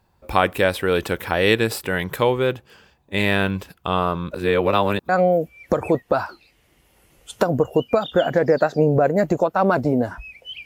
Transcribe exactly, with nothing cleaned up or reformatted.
Podcast really took hiatus during COVID, and um, sedang berkhutbah, sedang berkhutbah berada di atas mimbarnya di kota Madinah.